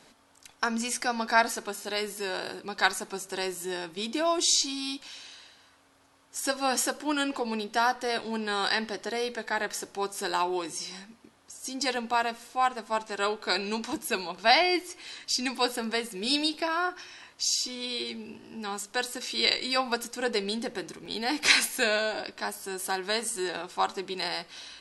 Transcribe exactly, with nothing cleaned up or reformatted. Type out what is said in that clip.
am zis că măcar să păstrez, măcar să păstrez video și să, vă, să pun în comunitate un M P trei pe care să poți să-l auzi. Sincer, îmi pare foarte, foarte rău că nu poți să mă vezi și nu poți să-mi vezi mimica și no, sper să fie e o învățătură de minte pentru mine ca să, ca să salvez foarte bine